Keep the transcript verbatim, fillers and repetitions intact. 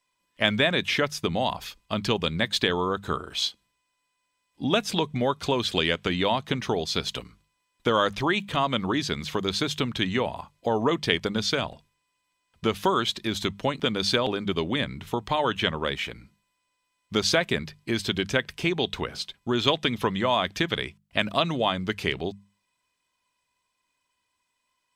and then it shuts them off until the next error occurs. Let's look more closely at the yaw control system. There are three common reasons for the system to yaw or rotate the nacelle. The first is to point the nacelle into the wind for power generation. The second is to detect cable twist resulting from yaw activity and unwind the cable.